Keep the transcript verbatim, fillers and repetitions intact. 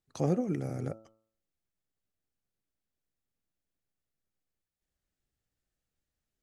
القاهرة ولا لا؟